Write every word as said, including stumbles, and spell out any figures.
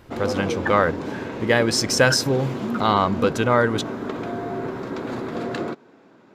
Presidential Guard. The guy was successful, um, but Denard was